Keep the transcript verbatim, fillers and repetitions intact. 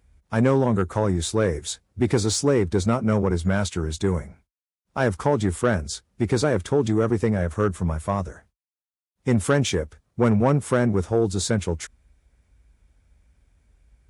I no longer call you slaves, because a slave does not know what his master is doing. I have called you friends, because I have told you everything I have heard from my Father. In friendship, when one friend withholds essential truth,